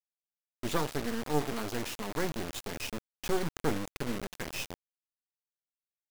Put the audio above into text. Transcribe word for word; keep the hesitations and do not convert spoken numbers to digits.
resulting in an organizational radio station to improve communication.